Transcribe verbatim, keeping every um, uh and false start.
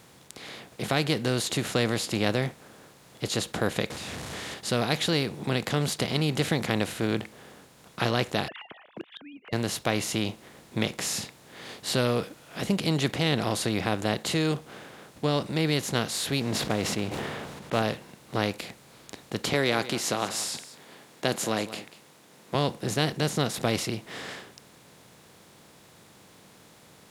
If I get those two flavors together, it's just perfect. So actually, when it comes to any different kind of food, I like that. And the spicy mix. So I think in Japan also you have that too. Well, maybe it's not sweet and spicy, but like the teriyaki sauce, that's like, well, is that, that's not spicy.